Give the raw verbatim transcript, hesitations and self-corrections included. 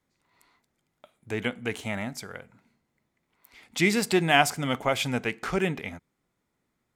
They don't. They can't answer it. Jesus didn't ask them a question that they couldn't answer.